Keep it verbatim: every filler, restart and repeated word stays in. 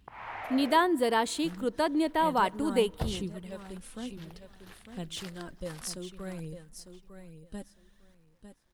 निदान जराशी कृतज्ञता वाटू दे की.